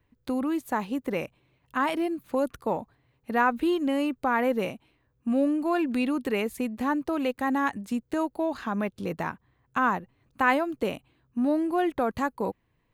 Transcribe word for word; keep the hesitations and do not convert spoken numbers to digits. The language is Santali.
ᱛᱩᱨᱩᱭ ᱥᱟᱹᱦᱤᱛ ᱨᱮ ᱟᱡᱨᱮᱱ ᱯᱷᱟᱹᱫᱽ ᱠᱚ ᱨᱟᱵᱷᱤ ᱱᱟᱹᱭ ᱯᱟᱲᱮ ᱨᱮ ᱢᱳᱝᱜᱚᱞ ᱵᱤᱨᱩᱫᱽ ᱨᱮ ᱥᱤᱫᱽᱫᱷᱟᱱᱛᱚ ᱞᱮᱠᱟᱱᱟᱜ ᱡᱤᱛᱟᱹᱣ ᱠᱚ ᱦᱟᱢᱮᱴ ᱞᱮᱫᱟ ᱟᱨ ᱛᱟᱭᱚᱢ ᱛᱮ ᱢᱳᱝᱜᱚᱞ ᱴᱚᱴᱷᱟ ᱠᱚ